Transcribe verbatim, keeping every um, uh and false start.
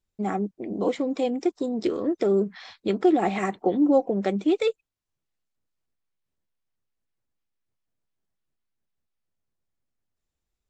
nạp bổ sung thêm chất dinh dưỡng từ những cái loại hạt cũng vô cùng cần thiết ấy.